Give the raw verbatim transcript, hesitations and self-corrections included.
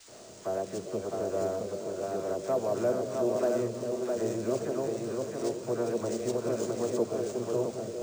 para que esto se pueda llevar a cabo. Hablar de un área de hidrógeno, por el remanecimiento del presupuesto conjunto